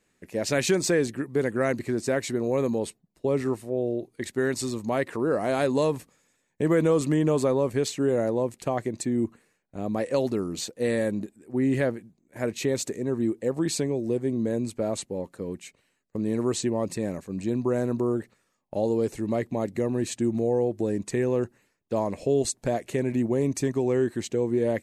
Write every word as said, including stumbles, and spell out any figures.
a cast. And I shouldn't say it's been a grind because it's actually been one of the most pleasurable experiences of my career. I, I love, anybody knows me knows I love history, and I love talking to uh, my elders. And we have had a chance to interview every single living men's basketball coach from the University of Montana, from Jim Brandenburg all the way through Mike Montgomery, Stu Morrill, Blaine Taylor, Don Holst, Pat Kennedy, Wayne Tinkle, Larry Krastowiak,